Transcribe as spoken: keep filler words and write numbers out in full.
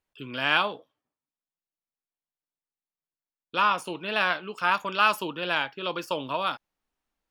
ถึงแล้วล่าสุดนี่แหละลูกค้าคนล่าสุดนี่แหละที่เราไปส่งเขาอะ